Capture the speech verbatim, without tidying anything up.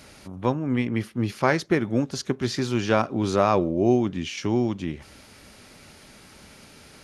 Vamos, me, me, me faz perguntas que eu preciso já usar o old, should.